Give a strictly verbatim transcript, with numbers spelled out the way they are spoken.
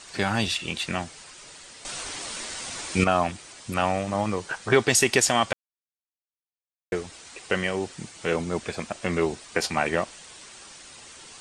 Ai, gente, não. Não, não, não, não. Porque eu pensei que ia ser uma. Que pra mim é o, é o meu, person... é o meu personagem, ó.